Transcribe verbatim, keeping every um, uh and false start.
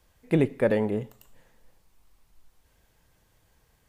Click करेंगे।